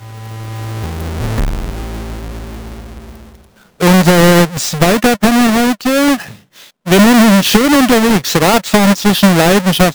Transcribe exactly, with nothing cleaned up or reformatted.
Unser zweiter Panel heute. Wir nennen ihn schön unterwegs. Radfahren zwischen Leidenschaft